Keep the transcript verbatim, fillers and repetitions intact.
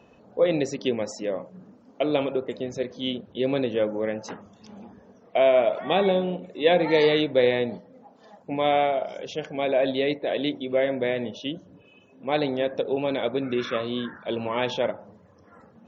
wa'inda suke masu yawa. Allah maɗaukakin sarki ya mana jagoranci. Malam ya riga ya yi bayani, kuma Sheikh Malam Ali ya yi ta'aliki bayan bayanin shi. Malam ya taɓo mana abin da ya shahi al-mu'ashara,